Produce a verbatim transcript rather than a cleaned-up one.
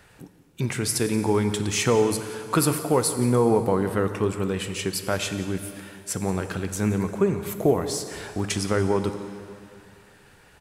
interested in going to the shows? Because of course we know about your very close relationship, especially with someone like Alexander McQueen, of course, which is very well documented.